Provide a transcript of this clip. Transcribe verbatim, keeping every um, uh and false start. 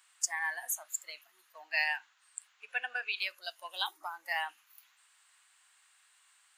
சேனலை சப்ஸ்கிரைப் பண்ணிக்கோங்க. இப்போ நம்ம வீடியோக்குள்ளே போகலாம் வாங்க.